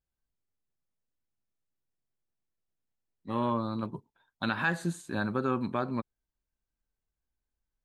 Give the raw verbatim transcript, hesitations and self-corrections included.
اه انا ب... انا حاسس يعني بدل بعد ما